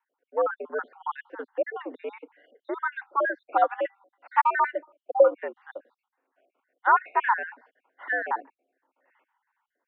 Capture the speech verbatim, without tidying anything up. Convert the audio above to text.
one, verse one, it says, then indeed, during the first covenant had ordinances. Not had, had.